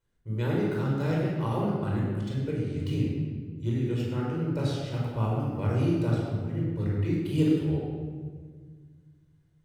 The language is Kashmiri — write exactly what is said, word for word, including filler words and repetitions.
میانہِ خانٛدارنہِ آو نہٕ پننین أچھن پیٹھ یقین ییٚلہ ریسٹورانٹن تس شک پاونہٕ ورٲیی تس برٛونٛہہ کنہ برتھ ڈے کیک تھوو۔